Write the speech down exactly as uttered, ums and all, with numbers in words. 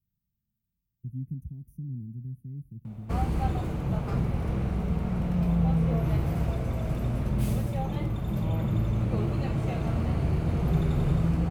If you can talk someone into their faith, they can do it.